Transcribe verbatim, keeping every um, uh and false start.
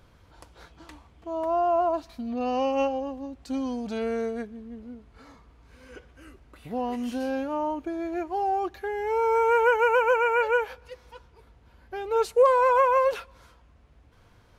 But now today, one day I'll be okay in this world.